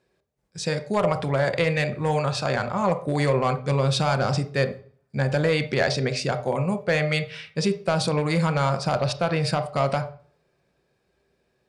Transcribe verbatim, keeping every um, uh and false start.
se kuorma tulee ennen lounasajan alkuun, jolloin, jolloin saadaan sitten näitä leipiä esimerkiksi jakoon nopeammin. Ja sitten taas on ollut ihanaa saada Stadin Safkalta